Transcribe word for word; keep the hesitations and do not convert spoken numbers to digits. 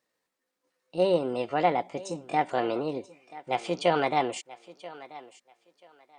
Eh, mais voilà la petite D'avremesnil, la future madame Ch...